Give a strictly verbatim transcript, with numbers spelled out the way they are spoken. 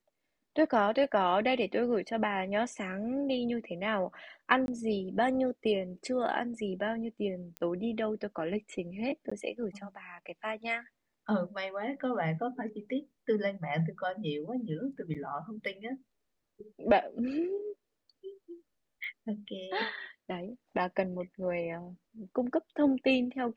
Tôi có, tôi có. Đây để tôi gửi cho bà nhớ. Sáng đi như thế nào, ăn gì bao nhiêu tiền, trưa ăn gì bao nhiêu tiền, tối đi đâu, tôi có lịch trình hết. Tôi sẽ gửi cho bà cái file nha. Ừ, may quá có bạn có phải chi tiết. Tôi lên mạng tôi coi nhiều quá, nhiều lúc tôi bị lộ thông tin á. Bà... Ok. Đấy, bà cần một người uh, cung cấp thông tin theo